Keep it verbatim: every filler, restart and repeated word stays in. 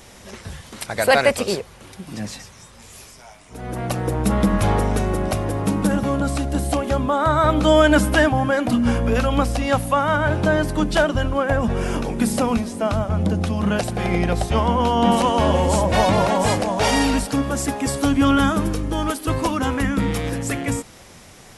Suerte, todos. Chiquillo. Gracias. Perdona si te estoy llamando en este momento, pero me hacía falta escuchar de nuevo, aunque sea un instante, tu respiración. Disculpa, sé que estoy violando nuestro juramento. Sé que